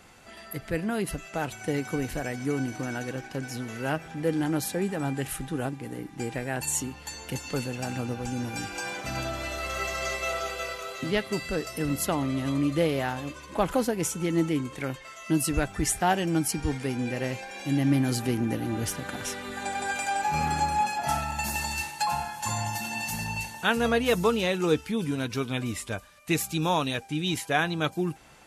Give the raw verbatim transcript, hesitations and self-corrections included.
E per noi fa parte, come i faraglioni, come la Grotta Azzurra, della nostra vita, ma del futuro anche dei, dei ragazzi che poi verranno dopo di noi. Via Krupp è un sogno, è un'idea, qualcosa che si tiene dentro, non si può acquistare, non si può vendere e nemmeno svendere in questo caso. Anna Maria Boniello è più di una giornalista, testimone, attivista, anima culturale.